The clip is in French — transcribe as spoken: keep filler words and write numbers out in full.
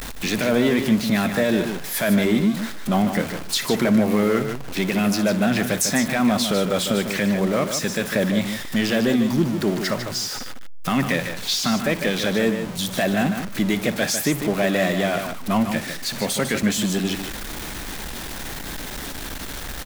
J'ai travaillé avec une clientèle famille, donc petit couple amoureux. J'ai grandi là-dedans. J'ai fait cinq ans dans ce, dans ce créneau-là, puis c'était très bien. Mais j'avais le goût d'autre chose. Donc, je sentais que j'avais du talent puis des capacités pour aller ailleurs. Donc, c'est pour ça que je me suis dirigé.